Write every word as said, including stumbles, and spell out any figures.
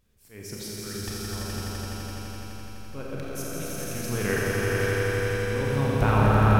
Face of supreme technology. But about seventy seconds later, Wilhelm Bauer